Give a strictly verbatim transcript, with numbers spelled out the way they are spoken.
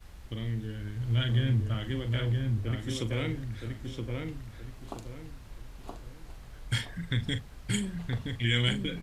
شطرنج. لا جامد، تعجبك قوي. انت ليك في الشطرنج؟ انت ليك في الشطرنج؟ يا مهلا.